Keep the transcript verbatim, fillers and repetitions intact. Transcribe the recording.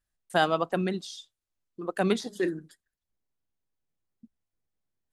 فما بكملش ما بكملش الفيلم.